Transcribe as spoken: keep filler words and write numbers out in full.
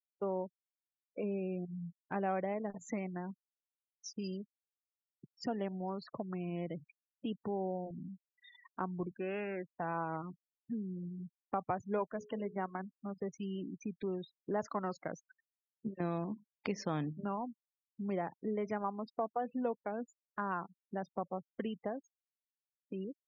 eh, a la hora de la cena, sí, solemos comer tipo hamburguesa, mm, papas locas que le llaman, no sé si, si tú las conozcas, No, ¿qué son? ¿no? Mira, le llamamos papas locas a las papas fritas, ¿sí?